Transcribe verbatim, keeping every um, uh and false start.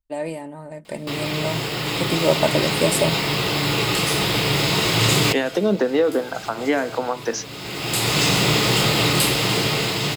la vida, ¿no? Dependiendo qué tipo de patología sea. Mira, tengo entendido que en la familia hay como antecedentes